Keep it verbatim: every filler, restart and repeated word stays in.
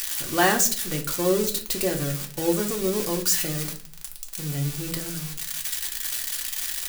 At last they closed together over the little oak's head, and then he died.